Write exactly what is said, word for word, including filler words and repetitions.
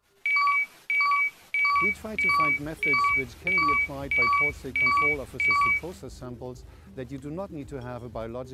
We try to find methods which can be applied by port state control officers to process samples that you do not need to have a biological